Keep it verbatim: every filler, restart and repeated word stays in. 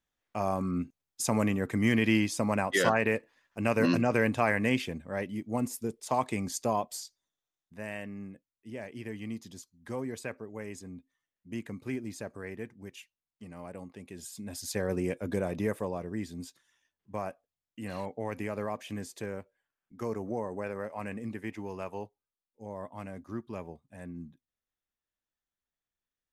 um, someone in your community, someone outside yeah. it, another mm. another entire nation, right? You, once the talking stops, then yeah, either you need to just go your separate ways and be completely separated, which, you know, I don't think is necessarily a good idea for a lot of reasons, but, you know, or the other option is to go to war, whether on an individual level or on a group level. And